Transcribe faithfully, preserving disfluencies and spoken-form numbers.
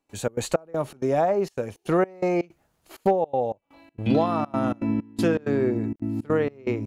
So we're starting off with the A, so three, four, one, two, three,